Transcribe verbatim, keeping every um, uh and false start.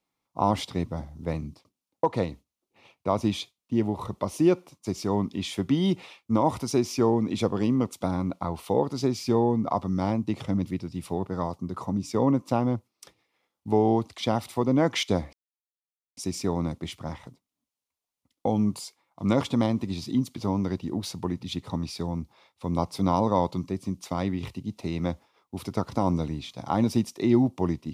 anstreben wollen. Okay, das ist diese Woche passiert. Die Session ist vorbei. Nach der Session ist aber immer zu Bern auch vor der Session. Aber am Montag kommen wieder die vorbereitenden Kommissionen zusammen, die die Geschäfte der nächsten Sessionen besprechen. Und am nächsten Montag ist es insbesondere die Aussenpolitische Kommission vom Nationalrat. Und dort sind zwei wichtige Themen auf der Traktandenliste. Einerseits die E U-Politik.